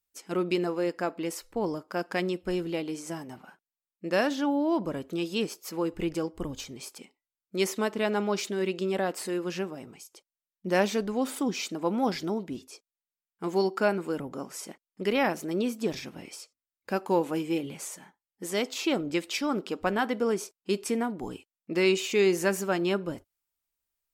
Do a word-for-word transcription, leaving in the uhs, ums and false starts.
рубиновые капли с пола, как они появлялись заново. Даже у оборотня есть свой предел прочности, несмотря на мощную регенерацию и выживаемость. Даже двусущного можно убить. Вулкан выругался, грязно, не сдерживаясь. Какого Велеса? Зачем девчонке понадобилось идти на бой? Да еще из-за звания Бет.